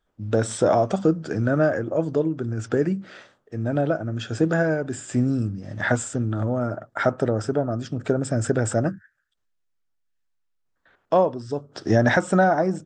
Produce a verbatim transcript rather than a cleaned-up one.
بس اعتقد ان انا الافضل بالنسبه لي ان انا لا، انا مش هسيبها بالسنين. يعني حاسس ان هو حتى لو هسيبها ما عنديش مشكله، مثلا هسيبها سنه. اه بالظبط، يعني حاسس ان انا عايز